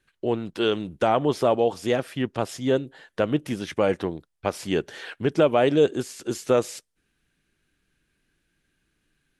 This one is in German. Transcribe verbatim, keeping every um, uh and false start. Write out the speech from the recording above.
Und ähm, da muss aber auch sehr viel passieren, damit diese Spaltung passiert. Mittlerweile ist, ist das